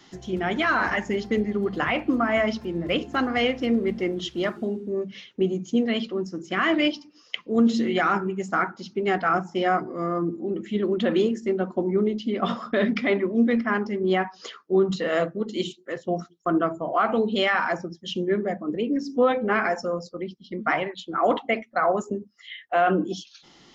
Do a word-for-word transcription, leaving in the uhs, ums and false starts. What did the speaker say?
Tina, ja, also ich bin die Ruth Leitenmeier, ich bin Rechtsanwältin mit den Schwerpunkten Medizinrecht und Sozialrecht und ja, wie gesagt, ich bin ja da sehr äh, viel unterwegs in der Community, auch äh, keine Unbekannte mehr und äh, gut, ich so von der Verortung her, also zwischen Nürnberg und Regensburg, ne, also so richtig im bayerischen Outback draußen, ähm, ich